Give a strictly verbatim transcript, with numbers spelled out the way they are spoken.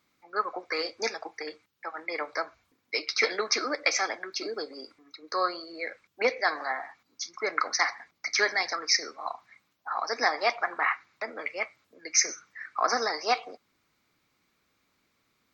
trong nước và quốc tế, nhất là quốc tế cho vấn đề đồng tâm. Đấy, cái chuyện lưu trữ, tại sao lại lưu trữ? Bởi vì chúng tôi biết rằng là chính quyền cộng sản từ trước đến nay trong lịch sử họ họ rất là ghét văn bản, rất là ghét lịch sử, họ rất là ghét